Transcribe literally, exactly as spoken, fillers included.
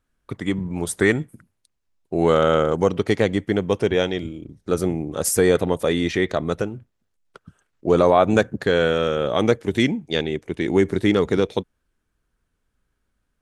كنت اجيب موزتين، وبرضه كيكه هجيب بينات باتر، يعني ال- لازم اساسيه طبعا في اي شيك عامه. ولو عندك آه، عندك بروتين، يعني بروتين واي بروتين او كده تحط.